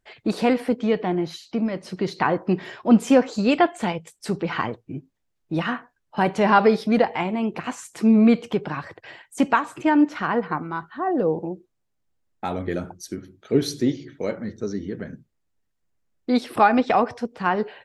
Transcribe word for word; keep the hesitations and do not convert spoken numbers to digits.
Ich helfe dir, deine Stimme zu gestalten und sie auch jederzeit zu behalten. Ja, heute habe ich wieder einen Gast mitgebracht. Sebastian Thalhammer. Hallo. Hallo Angela, grüß dich. Freut mich, dass ich hier bin. Ich freue mich auch total.